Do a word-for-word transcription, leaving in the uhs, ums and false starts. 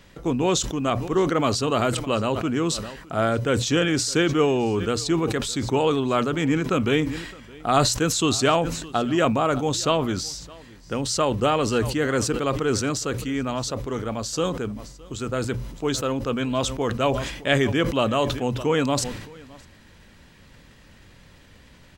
Conosco na programação da Rádio Planalto News, a Tatiane Seibel da Silva, que é psicóloga do Lar da Menina, e também a assistente social, a Liamara Gonçalves. Então, saudá-las aqui, agradecer pela presença aqui na nossa programação. Os detalhes depois estarão também no nosso portal r d planalto ponto com e a nossa